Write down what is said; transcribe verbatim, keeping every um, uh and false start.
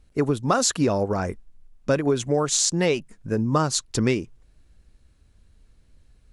It was musky all right, but it was more snake than musk to me.